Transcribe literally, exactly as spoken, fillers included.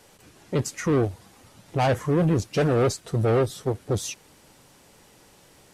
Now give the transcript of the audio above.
It's true, life really is generous to those who pursue